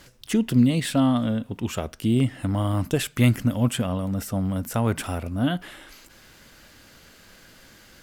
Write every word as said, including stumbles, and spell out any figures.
Ciut mniejsza od uszatki, ma też piękne oczy, ale one są całe czarne.